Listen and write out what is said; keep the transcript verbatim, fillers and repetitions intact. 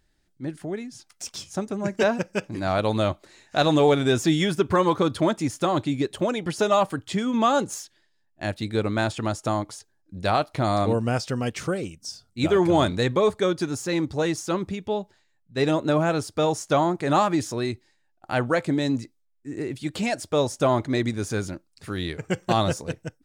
mid forties, something like that. No, I don't know. I don't know what it is. So use the promo code twenty stonk. You get twenty percent off for two months after you go to master my stonks dot com or master my trades. Either one. They both go to the same place. Some people, they don't know how to spell stonk. And obviously, I recommend, if you can't spell stonk, maybe this isn't for you, honestly.